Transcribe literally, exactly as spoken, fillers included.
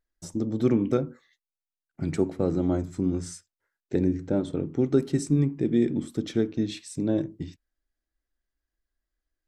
Aslında bu durumda hani çok fazla mindfulness denedikten sonra burada kesinlikle bir usta çırak ilişkisine